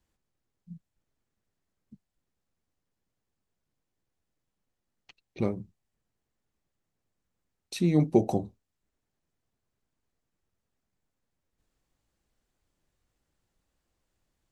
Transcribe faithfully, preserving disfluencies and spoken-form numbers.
Claro. Sí, un poco.